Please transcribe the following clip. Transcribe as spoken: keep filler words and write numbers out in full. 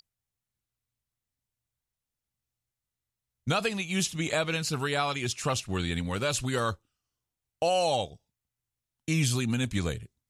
Nothing that used to be evidence of reality is trustworthy anymore. Thus, we are all easily manipulated.